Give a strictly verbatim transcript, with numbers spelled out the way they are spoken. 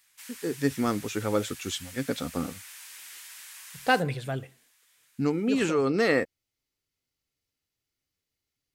Ε, δεν θυμάμαι πόσο είχα βάλει στο Τσούσιμα. Για κάτσα να πάω να δω. Αυτά δεν είχες βάλει. Νομίζω, ναι.